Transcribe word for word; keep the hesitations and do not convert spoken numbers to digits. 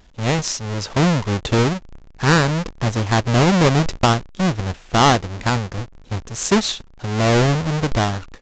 Yes, he was hungry too, and as he had no money to buy even a farthing candle, he had to sit alone in the dark.